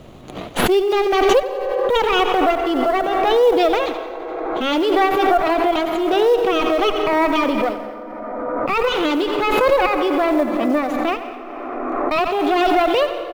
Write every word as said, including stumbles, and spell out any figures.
सिग्नलमा ठिक्क रातो बत्ती बलेकै बेला हामी बसेको अटोलाई सिधै काटेर अगाडि गयो। अब हामी कसरी अघि बढ्नु भन्नुहोस् त? अटो ड्राइभरले